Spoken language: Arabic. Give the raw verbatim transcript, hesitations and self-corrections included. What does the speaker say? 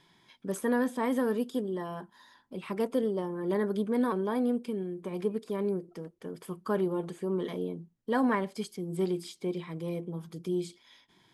بس انا بس عايزه اوريكي ال- الحاجات ال- اللي انا بجيب منها اونلاين، يمكن تعجبك يعني، وت- وت- وتفكري برضه في يوم من الايام لو ما عرفتيش تنزلي تشتري حاجات، ما فضيتيش